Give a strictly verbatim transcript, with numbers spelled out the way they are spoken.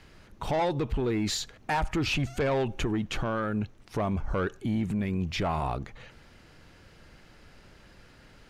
called the police after she failed to return from her evening jog.